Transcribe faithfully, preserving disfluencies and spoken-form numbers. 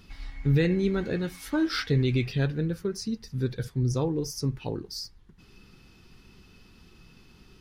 Wenn jemand eine vollständige Kehrtwende vollzieht, wird er vom Saulus zum Paulus.